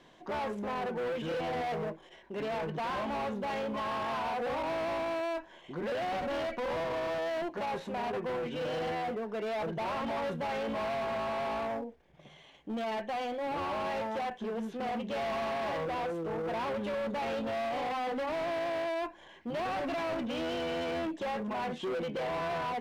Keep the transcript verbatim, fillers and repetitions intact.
Снаргужену, греб дамо здайнаро, греби полка снаргужену, греб дамо здайно. Не дайно, тятю смердєта, сту граудю дайнено, не граудін, тят мальчирдя,